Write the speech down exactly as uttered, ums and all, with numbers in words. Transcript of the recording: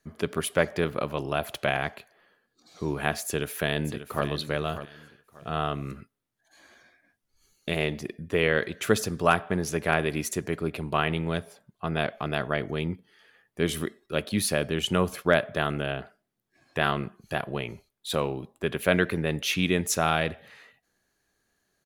the perspective of a left back who has to defend, to defend Carlos Vela. Um, and there, Tristan Blackman is the guy that he's typically combining with on that on that right wing. There's, like you said, there's no threat down the down that wing, so the defender can then cheat inside